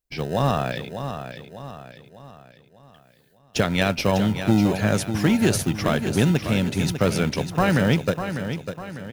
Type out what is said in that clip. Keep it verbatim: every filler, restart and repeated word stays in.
July, July, July, July. Jiang Yachong, who has previously tried to win the K M T's presidential primary, but